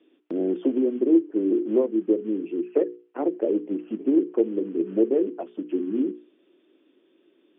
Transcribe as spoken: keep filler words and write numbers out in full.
Vous vous souviendrez que lors du dernier G sept, Arc a été cité comme l'un des modèles à soutenir